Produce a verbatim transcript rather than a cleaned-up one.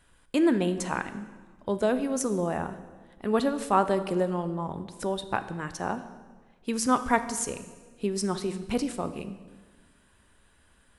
In the meantime, although he was a lawyer, and whatever Father Gillenormand thought about the matter, he was not practicing, he was not even pettifogging.